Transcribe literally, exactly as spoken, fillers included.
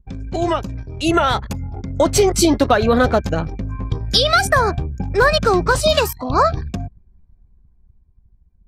おま、今、おちんちんとか言わなかった？言いました。何かおかしいですか？